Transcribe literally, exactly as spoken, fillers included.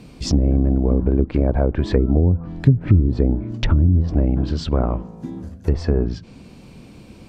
his name, and we'll be looking at how to say more confusing Chinese names as well. This is